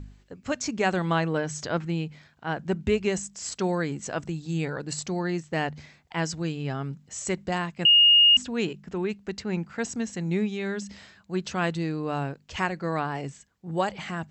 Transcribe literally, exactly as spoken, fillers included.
put together my list of the uh, the biggest stories of the year, the stories that as we um, sit back and last week, the week between Christmas and New Year's, we try to uh, categorize what happened